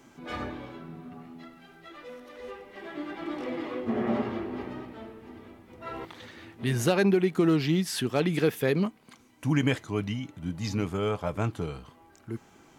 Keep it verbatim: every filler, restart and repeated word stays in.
Les arènes de l'écologie sur Aligre F M. Tous les mercredis de dix-neuf heures à vingt heures. Le